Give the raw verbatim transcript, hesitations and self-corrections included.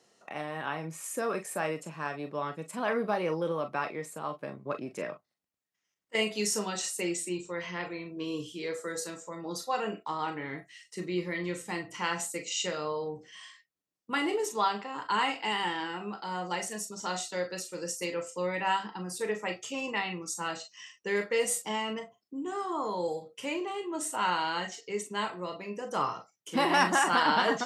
And I am so excited to have you, Blanca. Tell everybody a little about yourself and what you do. Thank you so much, Stacey, for having me here. First and foremost, what an honor to be here in your fantastic show. My name is Blanca. I am a licensed massage therapist for the state of Florida. I'm a certified canine massage therapist. And no, canine massage is not rubbing the dog. Canine massage